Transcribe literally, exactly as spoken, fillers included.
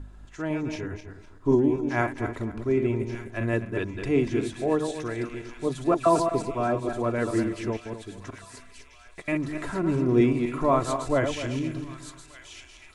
stranger, who, after completing an advantageous horse trade, was well supplied with whatever he chose to drink, and cunningly cross-questioned